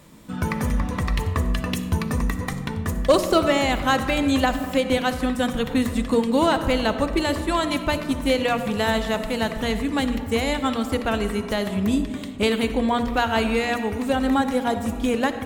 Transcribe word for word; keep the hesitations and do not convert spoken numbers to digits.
Au sommaire, à Beni, la Fédération des entreprises du Congo appelle la population à ne pas quitter leur village après la trêve humanitaire annoncée par les États-Unis. Elle recommande par ailleurs au gouvernement d'éradiquer l'acte